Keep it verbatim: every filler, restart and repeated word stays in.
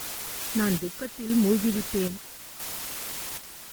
நான் துக்கத்தில் மூழ்கிவிட்டேன்.